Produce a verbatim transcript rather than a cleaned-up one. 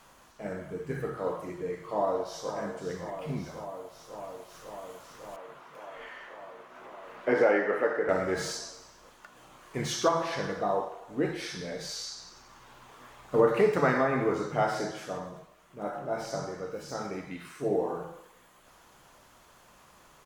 and the difficulty they cause for entering the kingdom. As I reflected on this instruction about richness, what came to my mind was a passage from, not last Sunday, but the Sunday before,